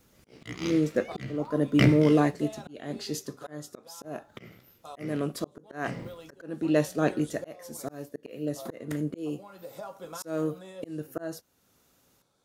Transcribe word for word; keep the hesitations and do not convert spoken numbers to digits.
It means that people are going to be more likely to be anxious, depressed, upset. And then on top of that, they're going to be less likely to exercise. They're getting less vitamin D. So in the first